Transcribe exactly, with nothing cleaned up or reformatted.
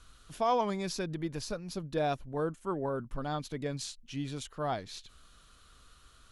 The following is said to be the sentence of death, word for word, pronounced against Jesus Christ.